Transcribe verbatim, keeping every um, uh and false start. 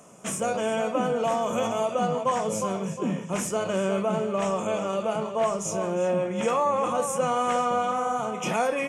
حسن والله ابا القاسم حسن والله ابا القاسم یا حسن کریم